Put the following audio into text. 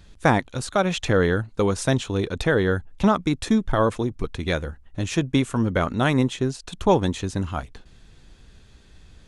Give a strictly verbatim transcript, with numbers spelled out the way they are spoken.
In fact, a Scottish Terrier, though essentially a terrier, cannot be too powerfully put together, and should be from about nine inches to twelve inches in height.